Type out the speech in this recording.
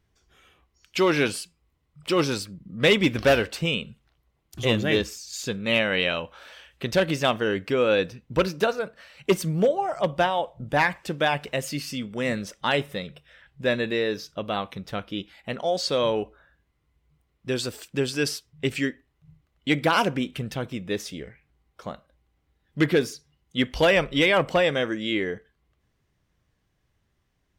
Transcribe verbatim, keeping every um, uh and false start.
Georgia's Georgia's maybe the better team in this scenario. Kentucky's not very good, but it doesn't. It's more about back-to-back S E C wins, I think, than it is about Kentucky. And also, there's a there's this if you're you got to beat Kentucky this year, Clint, because you play them. You got to play them every year.